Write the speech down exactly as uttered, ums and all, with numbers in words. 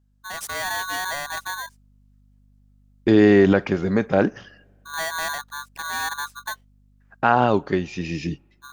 Eh, la que es de metal. Ah, ok, sí, sí, sí.